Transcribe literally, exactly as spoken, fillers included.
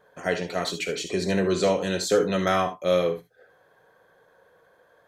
hydrogen concentration, because it's going to result in a certain amount of